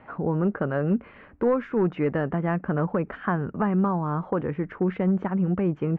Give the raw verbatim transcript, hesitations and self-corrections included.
我们可能多数觉得大家可能会看外貌啊，或者是出身家庭背景，